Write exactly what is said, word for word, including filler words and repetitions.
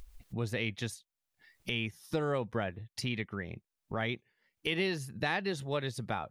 was a just a thoroughbred tee to green, right? It is, that is what it's about.